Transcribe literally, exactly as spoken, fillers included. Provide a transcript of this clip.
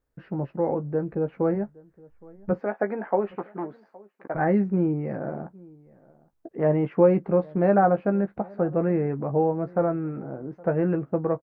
نخش مشروع قدام كده شوية، بس محتاجين نحوش له فلوس. كان عايزني آه، يعني شوية راس مال علشان نفتح صيدلية، يبقى هو مثلا نستغل الخبرة